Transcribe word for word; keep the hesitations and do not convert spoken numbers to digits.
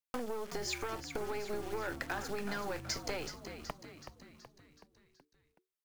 will disrupt the way we work as we know it today.